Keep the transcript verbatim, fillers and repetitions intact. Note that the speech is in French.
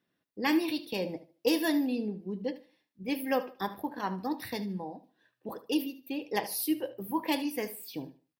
L'Américaine Evelyn Wood développe un programme d'entraînement pour éviter la subvocalisation.